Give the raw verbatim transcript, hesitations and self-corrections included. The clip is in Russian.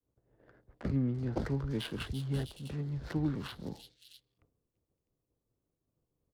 Ты меня слышишь? Я тебя не слышу.